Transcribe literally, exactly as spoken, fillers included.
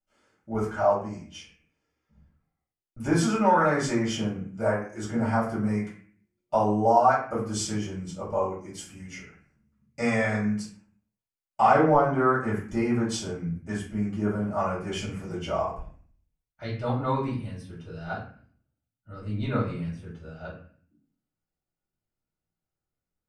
with Kyle Beach. This is an organization that is going to have to make a lot of decisions about its future. And I wonder if Davidson is being given an audition for the job. I don't know the answer to that. I don't think you know the answer to that.